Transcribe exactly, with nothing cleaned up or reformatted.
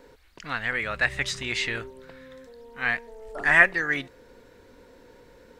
Oh, there we go. That fixed the issue. Alright. I had to read